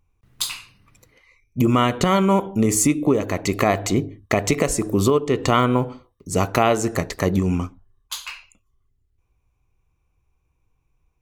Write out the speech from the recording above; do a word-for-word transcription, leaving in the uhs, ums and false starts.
Jumatano ni siku ya katikati katika siku zote tano za kazi katika juma.